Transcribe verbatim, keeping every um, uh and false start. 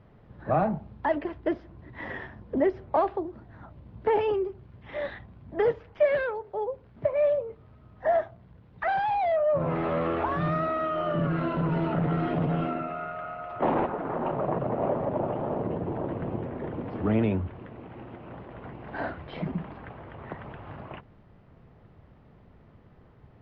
What? I've got this, this awful pain. This terrible pain. It's raining. Oh, Jim.